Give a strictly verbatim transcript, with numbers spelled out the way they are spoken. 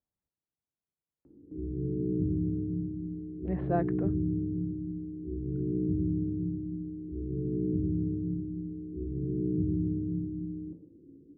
Exacto.